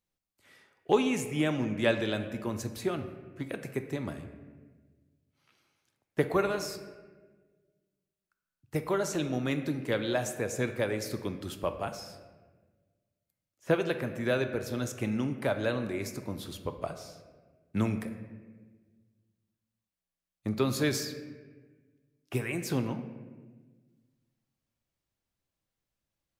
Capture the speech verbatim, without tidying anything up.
Hoy es Día Mundial de la Anticoncepción. Fíjate qué tema, ¿eh? ¿Te acuerdas? ¿Te acuerdas el momento en que hablaste acerca de esto con tus papás? ¿Sabes la cantidad de personas que nunca hablaron de esto con sus papás? Nunca. Entonces, qué denso, ¿no?